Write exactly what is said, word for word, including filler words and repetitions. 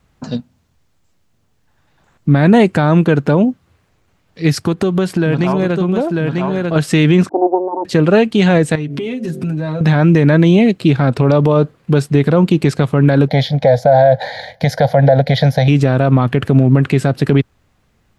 है। मैं ना एक काम करता हूँ, इसको तो बस लर्निंग में बताओ तो रखूंगा, बस लर्निंग में रख। और सेविंग्स के लिए जो मेरा चल रहा है कि हाँ एस आई पी है, जिसमें ज़्यादा ध्यान देना नहीं है, कि हाँ थोड़ा बहुत बस देख रहा हूँ कि किसका फंड एलोकेशन कैसा है, किसका फंड एलोकेशन सही जा रहा है मार्केट का मूवमेंट के हिसाब से। कभी